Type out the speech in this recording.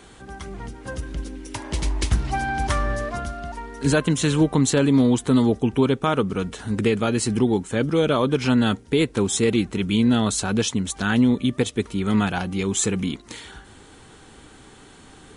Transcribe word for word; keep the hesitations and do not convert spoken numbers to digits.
Zatim se zvukom selimo u ustanovu kulture Parobrod, gde je dvadeset drugog februara održana peta u seriji tribina o sadašnjem stanju i perspektivama radija u Srbiji.